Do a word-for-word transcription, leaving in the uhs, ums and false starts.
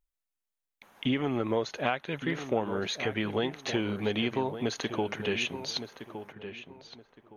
Even the most active reformers can be linked to medieval mystical traditions.